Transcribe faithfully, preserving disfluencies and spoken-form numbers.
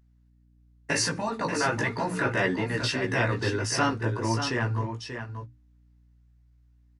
È sepolto con altri confratelli nel cimitero della Santa Croce a